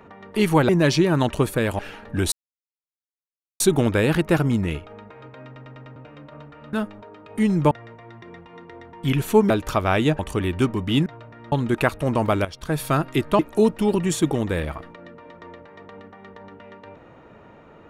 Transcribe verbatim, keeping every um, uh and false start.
Et voilà aménager un entrefer. Le secondaire est terminé. Une bande. Il faut mettre le travail entre les deux bobines, bande de carton d'emballage très fin étant autour du secondaire.